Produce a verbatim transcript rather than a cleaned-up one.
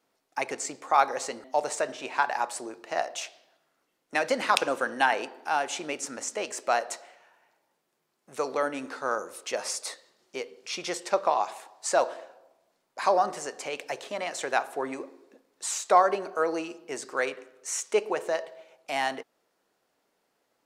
I could see progress, and all of a sudden she had absolute pitch. Now, it didn't happen overnight. Uh, she made some mistakes, but the learning curve just, it, she just took off. So how long does it take? I can't answer that for you. Starting early is great. Stick with it, and